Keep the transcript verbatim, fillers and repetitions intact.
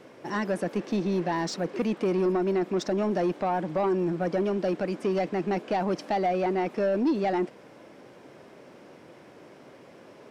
Ágazati kihívás vagy kritérium, aminek most a nyomdaiparban vagy a nyomdaipari cégeknek meg kell, hogy feleljenek, mi jelent?